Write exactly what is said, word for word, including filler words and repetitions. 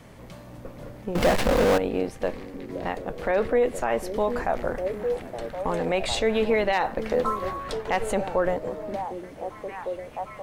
You definitely want to use the that appropriate size spool cover. I want to make sure you hear that because that's important.